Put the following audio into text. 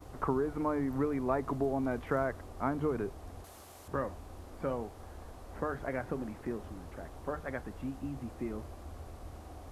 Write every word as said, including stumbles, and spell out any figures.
charisma, really likable on that track. I enjoyed it. Bro, so first I got so many feels from the track. First I got the G-Eazy feel.